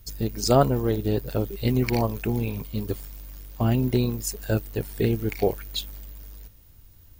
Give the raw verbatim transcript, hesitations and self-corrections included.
Exonerated of any wrongdoing in the findings of the Fay Report.